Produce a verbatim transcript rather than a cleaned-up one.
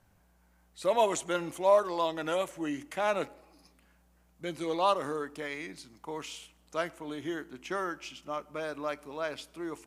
Some of us been in Florida long enough. We kind of been through a lot of hurricanes. And, of course, thankfully here at the church, it's not bad like the last three or